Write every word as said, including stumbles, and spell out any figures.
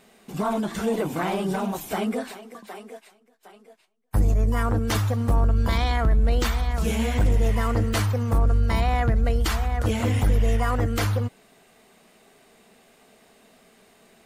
Wanna put a ring on my finger? Put it on and make him wanna marry me. Yeah. Put it on and make him wanna marry me. Yeah. Put it on and make him